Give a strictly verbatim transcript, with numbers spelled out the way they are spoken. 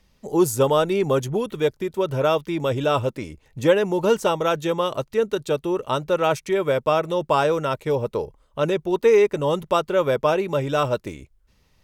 ઉઝ ઝમાની મજબૂત વ્યક્તિત્વ ધરાવતી મહિલા હતી, જેણે મુઘલ સામ્રાજ્યમાં અત્યંત ચતુર આંતરરાષ્ટ્રીય વેપારનો પાયો નાખ્યો હતો અને પોતે એક નોંધપાત્ર વેપારી મહિલા હતી.